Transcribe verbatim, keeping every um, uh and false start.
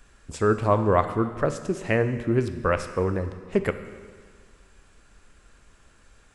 Sir Tom Rockford pressed his hand to his breastbone and hiccuped.